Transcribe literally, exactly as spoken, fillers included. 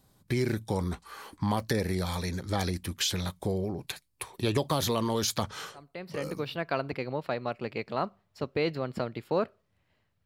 Pirkon materiaalin välityksellä koulutettu. Ja jokaisella noista... Sometimes ரெண்டு question கலந்து கேட்கும்போது five மார்க்ல கேட்கலாம். So page one seventy-four.